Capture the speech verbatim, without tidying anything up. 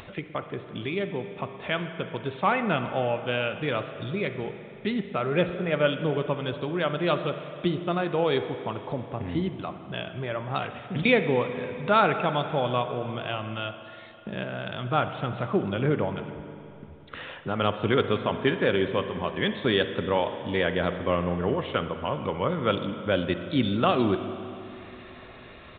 fick faktiskt Lego patentet på designen av deras Lego-bitar. Och resten är väl något av en historia. Men det är alltså, bitarna idag är fortfarande kompatibla med, med de här. Lego, där kan man tala om en, en världssensation, eller hur Daniel? Nej men absolut, och samtidigt är det ju så att de hade ju inte så jättebra läge här för bara några år sedan. De, hade, de var ju väl, väldigt illa ut